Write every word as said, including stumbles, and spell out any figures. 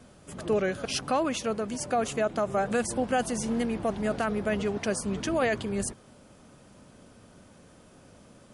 w których szkoły, środowiska oświatowe we współpracy z innymi podmiotami będzie uczestniczyło, jakim jest